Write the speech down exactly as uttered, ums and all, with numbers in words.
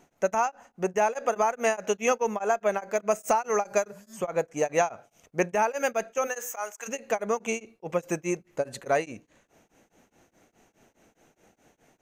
तथा विद्यालय परिवार में अतिथियों को माला पहनाकर व शाल उड़ाकर स्वागत किया गया। विद्यालय में बच्चों ने सांस्कृतिक कार्यक्रमों की उपस्थिति दर्ज कराई।